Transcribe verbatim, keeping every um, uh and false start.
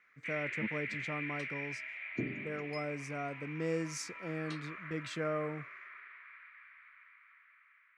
uh, Triple H and Shawn Michaels. There was uh, The Miz and Big Show.